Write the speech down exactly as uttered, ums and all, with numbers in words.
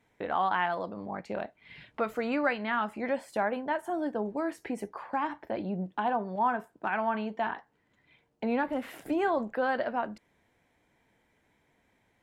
I'll add a little bit more to it. But for you right now, if you're just starting, that sounds like the worst piece of crap that you, I don't want to, I don't want to eat that. And you're not going to feel good about